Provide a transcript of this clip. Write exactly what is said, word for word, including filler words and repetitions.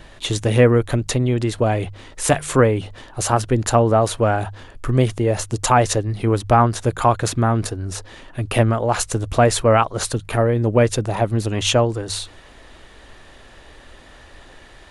As the hero continued his way, set free, as has been told elsewhere, Prometheus, the Titan, who was bound to the Caucasus Mountains, and came at last to the place where Atlas stood carrying the weight of the heavens on his shoulders.